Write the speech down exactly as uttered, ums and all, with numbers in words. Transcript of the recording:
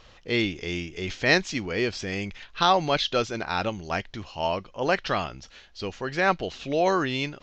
A, a, a fancy way of saying how much does an atom like to hog electrons. So for example, fluorine